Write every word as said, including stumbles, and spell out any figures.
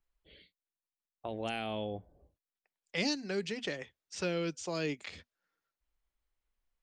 allow... And no J J. So it's like...